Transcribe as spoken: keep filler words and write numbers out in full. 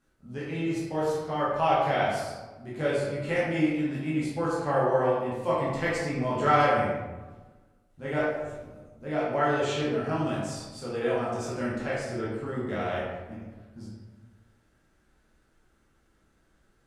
the Indie Sports Car Podcast, because you can't be in the Indie Sports Car world and fucking texting while driving. They got they got wireless shit in their helmets, so they don't have to sit there and text to their crew guy.